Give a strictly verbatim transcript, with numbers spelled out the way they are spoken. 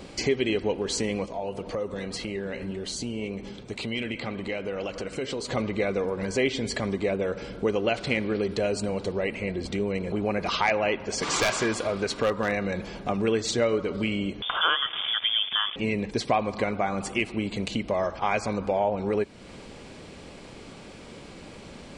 activity of what we're seeing with all of the programs here, and you're seeing the community come together, elected officials come together, organizations come together, where the left hand really does know what the right hand is doing. And we wanted to highlight the successes of this program and um, really show that we in this problem with gun violence if we can keep our eyes on the ball and really